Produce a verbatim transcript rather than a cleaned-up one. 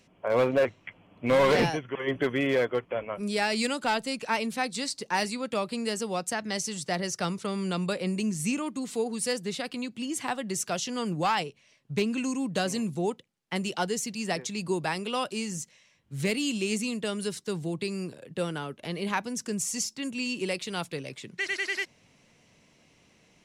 I was like, no way, yeah. It's going to be a good turnout. Yeah, you know, Karthik, uh, in fact, just as you were talking, there's a WhatsApp message that has come from number ending zero two four who says, Disha, can you please have a discussion on why Bengaluru doesn't mm. vote and the other cities actually go? Bangalore is very lazy in terms of the voting turnout, and it happens consistently election after election.